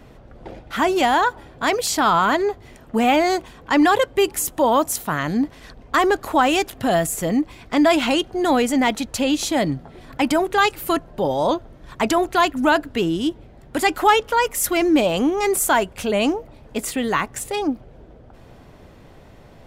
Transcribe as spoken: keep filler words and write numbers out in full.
Hiya, I'm Sean. Well, I'm not a big sports fan. I'm a quiet person and I hate noise and agitation. I don't like football. I don't like rugby. But I quite like swimming and cycling. It's relaxing.